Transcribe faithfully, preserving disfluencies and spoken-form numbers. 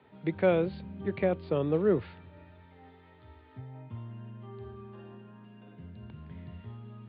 Because your cat's on the roof.